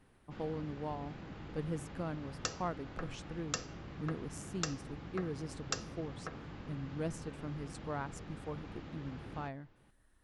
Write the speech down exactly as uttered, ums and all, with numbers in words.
a hole in the wall, but his gun was hardly pushed through when it was seized with irresistible force and wrested from his grasp before he could even fire.